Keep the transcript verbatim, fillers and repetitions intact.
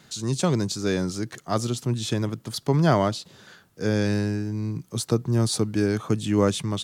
Nie ciągnę cię za język, a zresztą dzisiaj nawet to wspomniałaś. Yy, ostatnio sobie chodziłaś, masz